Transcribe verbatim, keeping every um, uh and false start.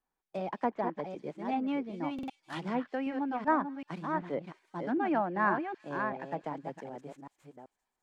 えー、赤ちゃんたちですね、乳児の話題というものがあります。まあ、どのような、えー、赤ちゃんたちはですね